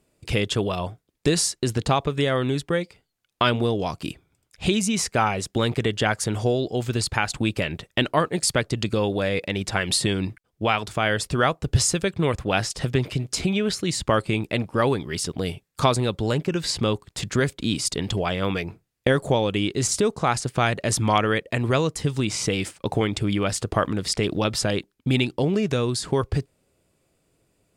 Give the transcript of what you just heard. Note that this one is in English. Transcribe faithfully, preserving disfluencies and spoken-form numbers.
K H O L. This is the top of the hour news break. I'm Will Walkie. Hazy skies blanketed Jackson Hole over this past weekend and aren't expected to go away anytime soon. Wildfires throughout the Pacific Northwest have been continuously sparking and growing recently, causing a blanket of smoke to drift east into Wyoming. Air quality is still classified as moderate and relatively safe, according to a U S Department of State website, meaning only those who are potentially